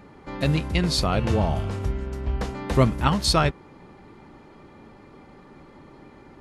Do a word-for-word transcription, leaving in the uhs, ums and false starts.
and the inside wall. From outside